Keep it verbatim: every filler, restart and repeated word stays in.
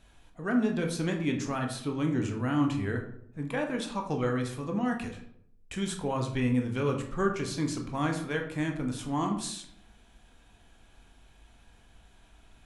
A remnant of some Indian tribes still lingers around here and gathers huckleberries for the market. Two squaws being in the village purchasing supplies for their camp in the swamps.